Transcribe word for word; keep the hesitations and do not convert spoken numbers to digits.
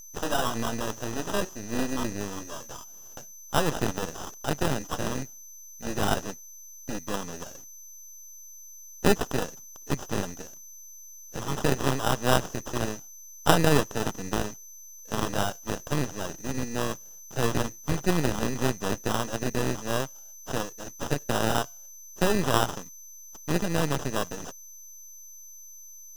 제가 만날 저기서 유리유리 여자. 아주 그거야. 아주 한참 내가 아주 그거는 extra, extra good. As you said, when I got to say, I know you're taking good, and we got your things like, you didn't know, so like, you give me a really good breakdown every day, you know, so like, check that out. So he's awesome. You can know nothing about this.